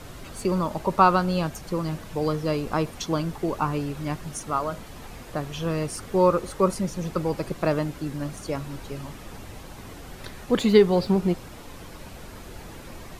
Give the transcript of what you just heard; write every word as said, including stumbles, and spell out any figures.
silno okopávaný a cítil nejakú bolesť aj, aj v členku, aj v nejakom svale. Takže skôr, skôr si myslím, že to bolo také preventívne stiahnutie ho. Určite by bol smutný,